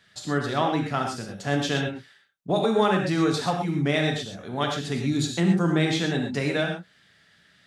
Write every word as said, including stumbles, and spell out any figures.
customers. They all need constant attention. What we want to do is help you manage that. We want you to use information and data